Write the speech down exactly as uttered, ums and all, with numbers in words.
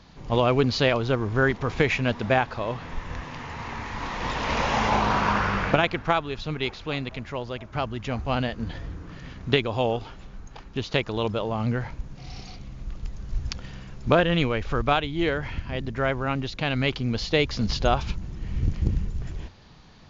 Although I wouldn't say I was ever very proficient at the backhoe. But I could probably, if somebody explained the controls, I could probably jump on it and dig a hole. Just take a little bit longer. But anyway, for about a year, I had to drive around just kind of making mistakes and stuff.